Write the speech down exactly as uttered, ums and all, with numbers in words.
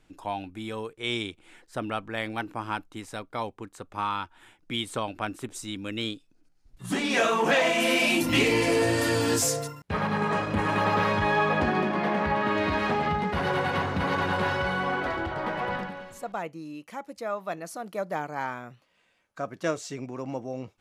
ของ วี โอ เอ สำหรับแรงวันพฤหัสที่ยี่สิบเก้าพฤษภาคมปีสองพันสิบสี่มื้อนี้ วี โอ เอ Newsสบายดีข้าพเจ้าวรรณซ่อนแก้วดาราข้าพเจ้าสิงห์บุรมวงศ์